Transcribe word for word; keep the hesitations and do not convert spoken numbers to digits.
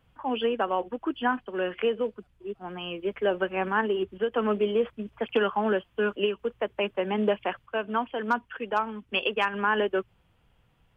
congé, il va y avoir beaucoup de gens sur le réseau routier. On invite là, vraiment les automobilistes qui circuleront là, sur les routes cette fin de semaine de faire preuve non seulement de prudence, mais également là, de